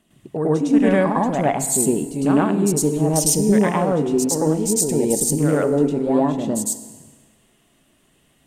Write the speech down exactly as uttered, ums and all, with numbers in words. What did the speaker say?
or Jupiter Ultra S C do not use if you have severe allergies or history of severe allergic reactions.